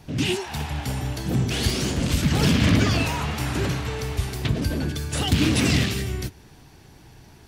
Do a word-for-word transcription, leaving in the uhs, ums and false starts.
Topping kick!